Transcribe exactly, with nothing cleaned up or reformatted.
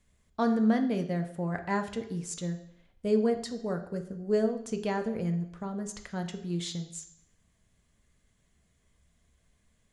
On the Monday, therefore, after Easter, they went to work with a will to gather in the promised contributions.